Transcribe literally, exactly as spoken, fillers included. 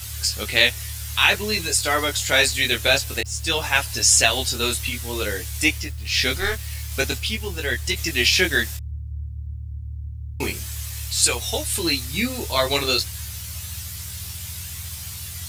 okay? I believe that Starbucks tries to do their best, but they still have to sell to those people that are addicted to sugar. But the people that are addicted to sugar, so hopefully you are one of those